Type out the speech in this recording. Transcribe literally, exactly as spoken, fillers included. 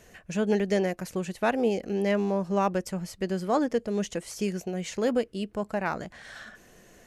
Жодна людина, яка служить в армії, не могла би цього собі дозволити, тому що всіх знайшли би і покарали.